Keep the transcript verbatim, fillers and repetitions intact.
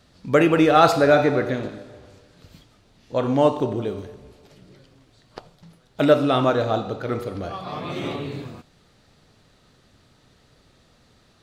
बड़ी बड़ी आस लगा के बैठे हुए और मौत को भूले हुए। अल्लाह ताला हमारे हाल पर करम फरमाए।